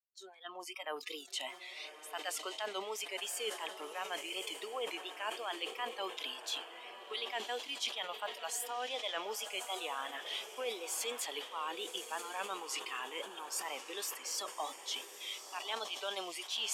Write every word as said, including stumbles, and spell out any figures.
Nella musica d'autrice. State ascoltando Musica di Seta, il programma di Rete due dedicato alle cantautrici, quelle cantautrici che hanno fatto la storia della musica italiana, quelle senza le quali il panorama musicale non sarebbe lo stesso oggi. Parliamo di donne musiciste